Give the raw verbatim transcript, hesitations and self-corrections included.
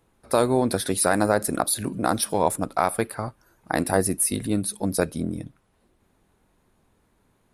Karthago unterstrich seinerseits den absoluten Anspruch auf Nordafrika, einen Teil Siziliens und Sardinien.